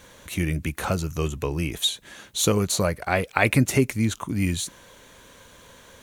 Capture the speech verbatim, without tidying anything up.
executing because of those beliefs. So it's like I, I can take these these